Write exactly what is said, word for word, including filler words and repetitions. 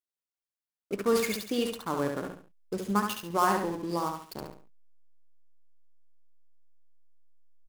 It was received, however, with much ribald laughter.